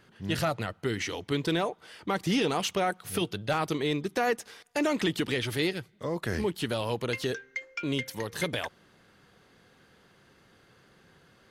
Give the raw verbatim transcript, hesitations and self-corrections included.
Hmm. Je gaat naar Peugeot punt n l, maakt hier een afspraak, vult de datum in, de tijd en dan klik je op reserveren. Oké. Okay. Moet je wel hopen dat je niet wordt gebeld.